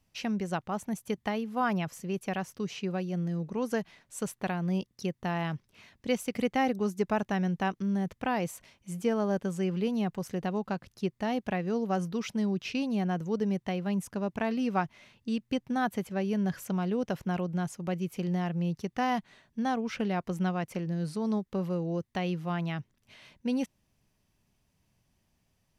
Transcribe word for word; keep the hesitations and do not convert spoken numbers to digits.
чем безопасности Тайваня в свете растущей военной угрозы со стороны Китая. Пресс-секретарь Госдепартамента Нед Прайс сделал это заявление после того, как Китай провел воздушные учения над водами Тайваньского пролива, и пятнадцать военных самолетов Народно-освободительной армии Китая нарушили опознавательную зону ПВО Тайваня. Министр